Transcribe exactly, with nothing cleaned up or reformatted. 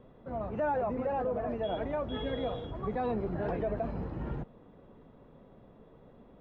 इधर आ जाओ, इधर आ जाओ मैडम, इधर आ जाओ, बिठा देंगे, बिठा बेटा।